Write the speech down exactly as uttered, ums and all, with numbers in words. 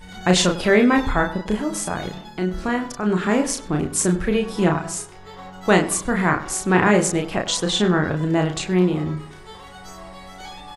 I shall carry my park up the hillside, and plant on the highest point some pretty kiosks, whence perhaps my eyes may catch the shimmer of the Mediterranean.